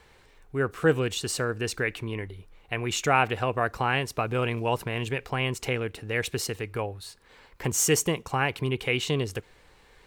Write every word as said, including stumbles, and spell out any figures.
We are privileged to serve this great community, and we strive to help our clients by building wealth management plans tailored to their specific goals. Consistent client communication is the